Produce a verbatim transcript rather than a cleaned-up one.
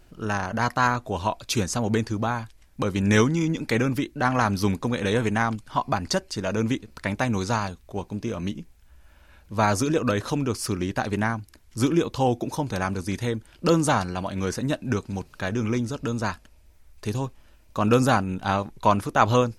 là data của họ chuyển sang một bên thứ ba. Bởi vì nếu như những cái đơn vị đang làm dùng công nghệ đấy ở Việt Nam, họ bản chất chỉ là đơn vị cánh tay nối dài của công ty ở Mỹ. Và dữ liệu đấy không được xử lý tại Việt Nam. Dữ liệu thô cũng không thể làm được gì thêm. Đơn giản là mọi người sẽ nhận được một cái đường link rất đơn giản. Thế thôi. Còn đơn giản, à, còn phức tạp hơn